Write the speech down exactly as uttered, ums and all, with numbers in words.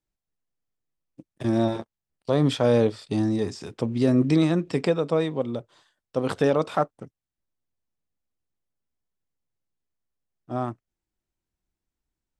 آه، والله مش عارف يعني. طب يعني اديني انت كده طيب، ولا طب اختيارات حتى. اه.